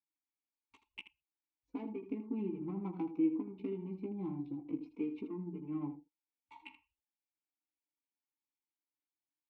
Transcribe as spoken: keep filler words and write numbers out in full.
Sabiiti ehwire maama akateeka omuceeri n'ekyenyanja ekiteekire omu binyoobwa.